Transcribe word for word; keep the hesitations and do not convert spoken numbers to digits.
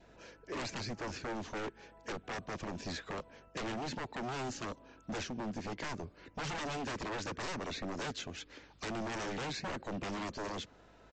Esta situación fue el Papa Francisco en el mismo comienzo de su pontificado, no solamente a través de palabras, sino de hechos. Animó a la Iglesia, acompañó a todas las